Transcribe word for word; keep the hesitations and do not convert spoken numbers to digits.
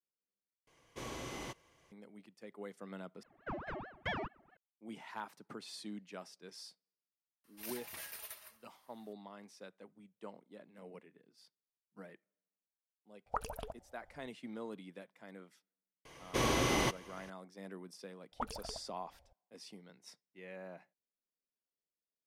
that we could take away from an episode. We have to pursue justice with the humble mindset that we don't yet know what it is, right? Like, it's that kind of humility that kind of, um, like Ryan Alexander would say, like, keeps us soft as humans. Yeah.